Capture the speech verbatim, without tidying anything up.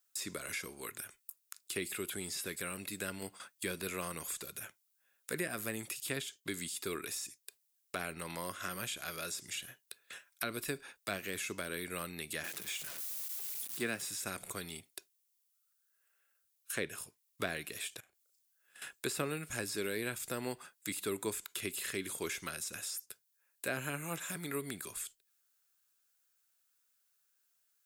سی براش آوردم. کیک رو تو اینستاگرام دیدم و یاد ران افتادم. ولی اولین تیکش به ویکتور رسید. برنامه همش عوض میشن. البته بقیهش رو برای ران نگه داشتم. یه لحظه صبر کنید. خیلی خوب. برگشتم. به سالن پذیرایی رفتم و ویکتور گفت کیک خیلی خوشمزه است. در هر حال همین رو میگفت.